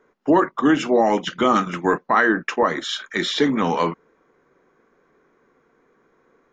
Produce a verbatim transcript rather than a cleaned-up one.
Fort Griswold's guns were fired twice, a signal of